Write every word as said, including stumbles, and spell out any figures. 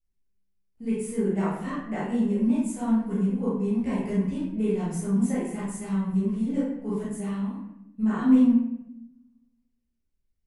Lịch sử đạo Pháp đã ghi những nét son của những cuộc biến cải cần thiết để làm sống dậy rạt rào những khí lực của Phật giáo. Mã Minh